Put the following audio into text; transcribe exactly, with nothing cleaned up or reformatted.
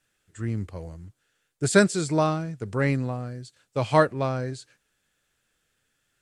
dream poem. The senses lie, the brain lies, the heart lies,